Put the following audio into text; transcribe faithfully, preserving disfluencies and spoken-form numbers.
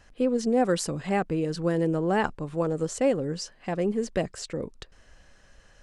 He was never so happy as when in the lap of one of the sailors, having his back stroked.